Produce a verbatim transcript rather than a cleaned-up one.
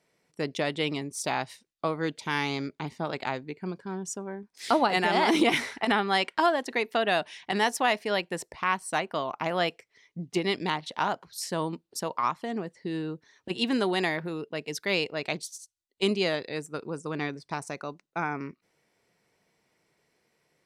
the judging and stuff, over time, I felt like I've become a connoisseur. Oh, I and bet. I'm, yeah, and I'm like, oh, that's a great photo. And that's why I feel like this past cycle, I like didn't match up so so often with who, like even the winner who like is great. Like I just, India is the, was the winner of this past cycle. Um,